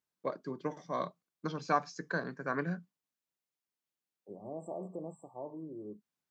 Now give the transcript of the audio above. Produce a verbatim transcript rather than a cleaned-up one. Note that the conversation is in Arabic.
وقت وتروح اتناشر ساعة في السكة، يعني أنت تعملها؟ يعني أنا سألت ناس صحابي